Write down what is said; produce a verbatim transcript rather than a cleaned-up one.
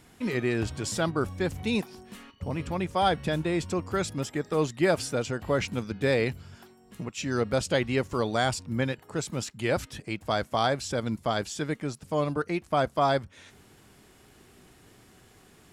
It is December fifteenth, twenty twenty-five, ten days till Christmas. Get those gifts. That's our question of the day. What's your best idea for a last-minute Christmas gift? eight five five, seven five, CIVIC is the phone number, eight five five